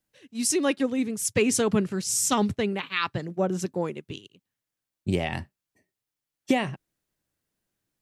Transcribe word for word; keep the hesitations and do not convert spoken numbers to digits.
You seem like you're leaving space open for something to happen. What is it going to be? Yeah. Yeah.